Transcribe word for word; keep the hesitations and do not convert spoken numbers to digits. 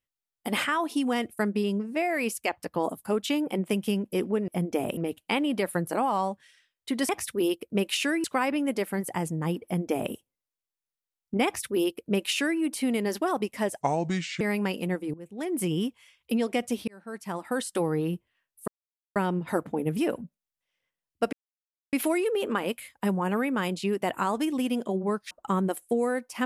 and how he went from being very skeptical of coaching and thinking it wouldn't a day make any difference at all to just next week, make sure you're describing the difference as night and day. Next week, make sure you tune in as well because I'll be sharing my interview with Lindsay and you'll get to hear her tell her story from her point of view. But before you meet Mike, I want to remind you that I'll be leading a workshop on the four templates